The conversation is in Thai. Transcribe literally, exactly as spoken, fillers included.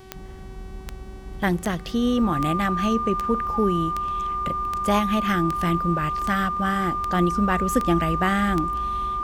หลังจากที่หมอแนะนำให้ไปพูดคุยแจ้งให้ทางแฟนคุณบาสทราบว่าตอนนี้คุณบาสรู้สึกอย่างไรบ้าง